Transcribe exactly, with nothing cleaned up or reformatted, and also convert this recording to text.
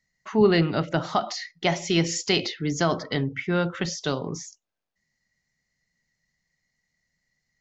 cooling of the hot gaseous state result in pure crystals.